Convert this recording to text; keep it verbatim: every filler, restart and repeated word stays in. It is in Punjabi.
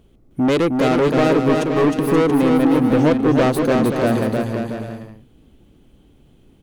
ਮੇਰੇ ਕਾਰੋਬਾਰ ਵਿੱਚ ਉਲਟ ਫੇਰ ਨੇ ਮੈਨੂੰ ਬਹੁਤ ਉਦਾਸ ਕਰ ਦਿੱਤਾ ਹੈ।